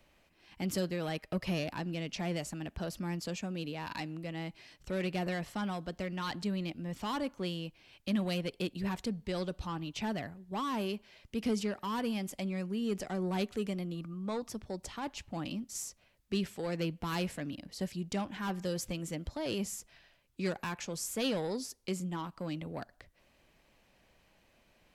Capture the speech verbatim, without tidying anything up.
And so they're like, okay, I'm going to try this. I'm going to post more on social media. I'm going to throw together a funnel, but they're not doing it methodically in a way that it, you have to build upon each other. Why? Because your audience and your leads are likely going to need multiple touch points before they buy from you. So if you don't have those things in place, your actual sales is not going to work.